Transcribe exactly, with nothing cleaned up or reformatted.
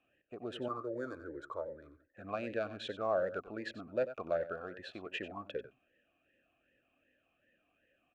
It was one of the women who was calling, and laying down his cigar, the policeman left the library to see what she wanted.